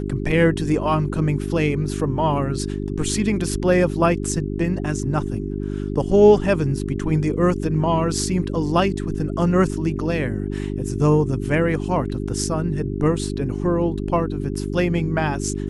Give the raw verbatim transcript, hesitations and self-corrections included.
Compared to the oncoming flames from Mars, the preceding display of lights had been as nothing. The whole heavens between the Earth and Mars seemed alight with an unearthly glare, as though the very heart of the sun had burst and hurled part of its flaming mass